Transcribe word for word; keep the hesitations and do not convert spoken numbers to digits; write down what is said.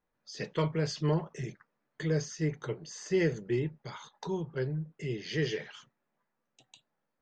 Cet emplacement est classé comme C F B par Köppen et Geiger.